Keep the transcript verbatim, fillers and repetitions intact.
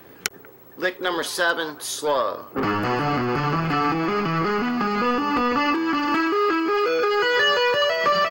Lick number seven, slow.